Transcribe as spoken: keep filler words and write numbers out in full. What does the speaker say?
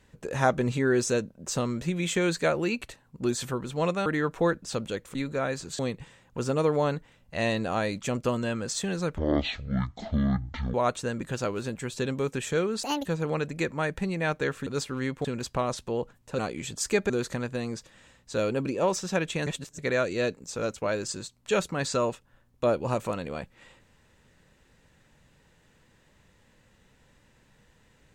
that happened here is that some T V shows got leaked. Lucifer was one of them. Pretty Report, subject for you guys. This point was another one, and I jumped on them as soon as I possibly could watch them because I was interested in both the shows and because I wanted to get my opinion out there for this review as soon as possible. Tell you not you should skip it, those kind of things. So nobody else has had a chance to get it out yet, so that's why this is just myself, but we'll have fun anyway.